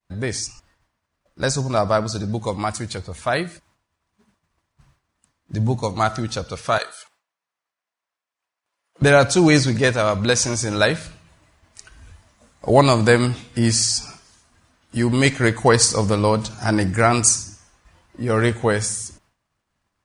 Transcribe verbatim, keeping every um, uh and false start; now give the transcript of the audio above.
this. Let's open our Bibles to the book of Matthew chapter five. The book of Matthew chapter five. There are two ways we get our blessings in life. One of them is you make requests of the Lord and He grants your requests